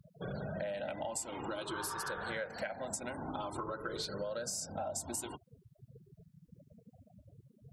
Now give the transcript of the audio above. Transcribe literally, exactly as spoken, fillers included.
and I'm also a graduate assistant here at the Kaplan Center uh, for Recreation and Wellness, uh, specifically